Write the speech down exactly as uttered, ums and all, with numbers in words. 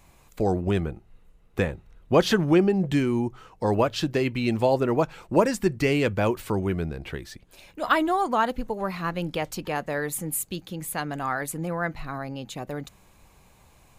for women then? What should women do, or what should they be involved in, or what what is the day about for women then, Tracy? No, I know a lot of people were having get-togethers and speaking seminars, and they were empowering each other.